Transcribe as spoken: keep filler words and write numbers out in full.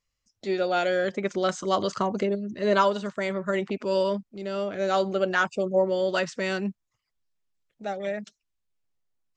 do the latter. I think it's less a lot less complicated, and then I'll just refrain from hurting people, you know, and then I'll live a natural, normal lifespan that way.